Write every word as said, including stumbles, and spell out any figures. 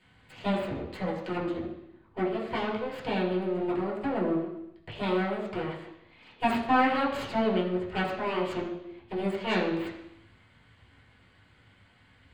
Pleasant till Duncan, when he found him standing in the middle of the room, pale as death, his forehead streaming with perspiration, and his hands